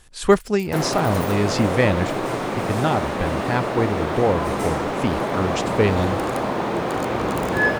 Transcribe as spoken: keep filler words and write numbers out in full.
Swiftly and silently as he vanished, he could not have been halfway to the door before the thief urged Phelan.